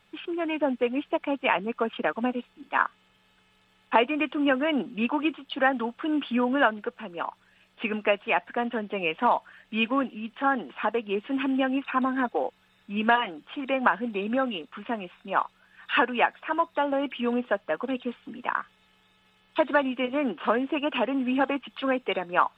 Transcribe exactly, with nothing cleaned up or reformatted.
십 년의 전쟁을 시작하지 않을 것이라고 말했습니다. 바이든 대통령은 미국이 지출한 높은 비용을 언급하며 지금까지 아프간 전쟁에서 미군 이천사백육십일 명이 사망하고 이만 칠백사십사 명이 부상했으며 하루 약 삼억 달러의 비용을 썼다고 밝혔습니다. 하지만 이제는 전 세계 다른 위협에 집중할 때라며